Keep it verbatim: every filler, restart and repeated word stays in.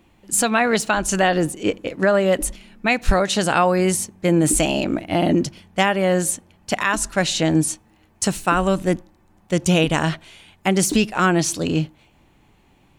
So my response to that is it, it really it's my approach has always been the same, and that is to ask questions, to follow the the data, and to speak honestly.